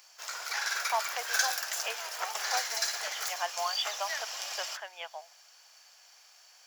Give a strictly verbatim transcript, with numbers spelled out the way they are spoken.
Quand président élu pour trois ans est généralement un chef d'entreprise au premier rang.